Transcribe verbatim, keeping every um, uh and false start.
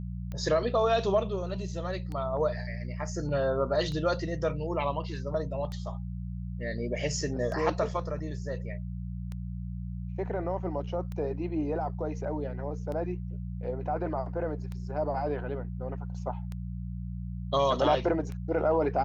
سيراميكا وقعت وبرضه نادي الزمالك ما واقع، يعني حاسس ان ما بقاش دلوقتي نقدر نقول على ماتش الزمالك ده ماتش صعب، يعني بحس ان حتى الفتره دي بالذات يعني الفكره ان هو في الماتشات دي بيلعب كويس قوي. يعني هو السنه دي متعادل مع بيراميدز في الذهاب عادي غالبا لو انا فاكر صح. اه ده بيراميدز في الدور الاول